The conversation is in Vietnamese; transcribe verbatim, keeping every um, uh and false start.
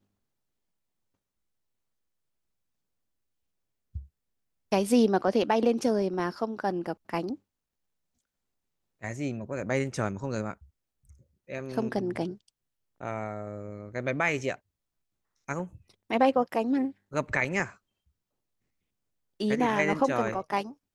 Cái gì mà có thể bay lên trời mà không cần gập cánh? Cái gì mà có thể bay lên trời mà không cần bạn? Em Không cần cánh. ờ, cái máy bay chị ạ. À không, Máy bay có cánh mà. gập cánh à? Ý Cái gì là bay nó lên không cần trời? có cánh.